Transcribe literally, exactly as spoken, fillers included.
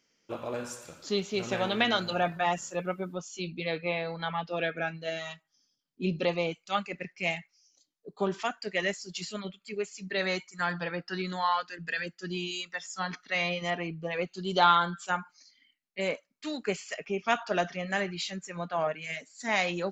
La palestra Sì, sì, non è secondo me non un... dovrebbe essere proprio possibile che un amatore prende il brevetto, anche perché col fatto che adesso ci sono tutti questi brevetti, no? Il brevetto di nuoto, il brevetto di personal trainer, il brevetto di danza, eh, tu che, se- che hai fatto la triennale di scienze motorie sei